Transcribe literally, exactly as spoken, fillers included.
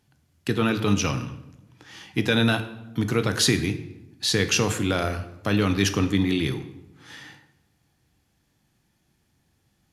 και τον Έλτον Τζον. Ήταν ένα μικρό ταξίδι σε εξώφυλλα παλιών δίσκων βινιλίου.